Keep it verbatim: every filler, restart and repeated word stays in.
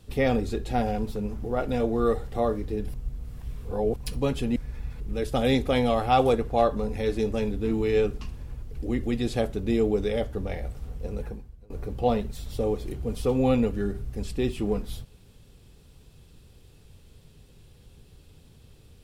counties at times, and right now we're targeted for a bunch of new. There's not anything our highway department has anything to do with. We we just have to deal with the aftermath and the com- and the complaints. So if, when someone of your constituents